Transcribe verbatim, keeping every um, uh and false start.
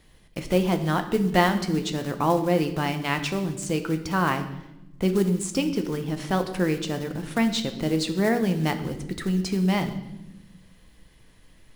If they had not been bound to each other already by a natural and sacred tie, they would instinctively have felt for each other a friendship that is rarely met with between two men.